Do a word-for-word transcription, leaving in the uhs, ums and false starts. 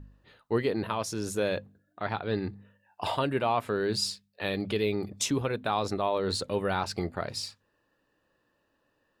we're getting houses that are having a hundred offers and getting two hundred thousand dollars over asking price.